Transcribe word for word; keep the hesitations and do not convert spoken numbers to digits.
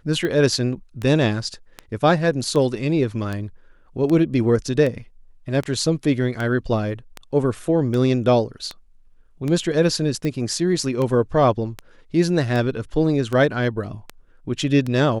Mister Edison then asked, if I hadn't sold any of mine, what would it be worth today? And after some figuring, I replied, over four million dollars. When Mister Edison is thinking seriously over a problem, he is in the habit of pulling his right eyebrow, which he did now